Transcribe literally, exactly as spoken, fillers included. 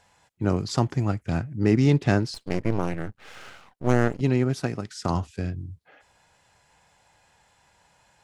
You know, something like that. Maybe intense, maybe minor, where, you know, you would say like soften